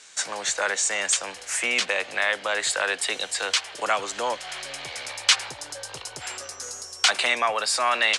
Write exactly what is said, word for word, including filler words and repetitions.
And we started seeing some feedback, and everybody started taking to what I was doing. I came out with a song named